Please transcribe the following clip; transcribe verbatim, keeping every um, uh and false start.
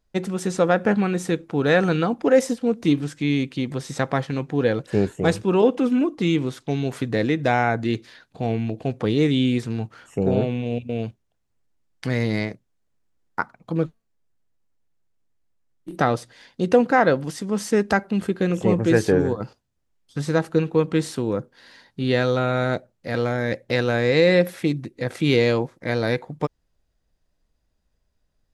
você só vai permanecer por ela, não por esses motivos que, que você se apaixonou por ela, Sim, mas sim, por outros motivos, como fidelidade, como companheirismo, sim. como, é, a- como é e tal. Então, cara, se você tá com- ficando com Sim, uma com certeza. pessoa, se você tá ficando com uma pessoa e ela, ela, ela é, fi- é fiel, ela é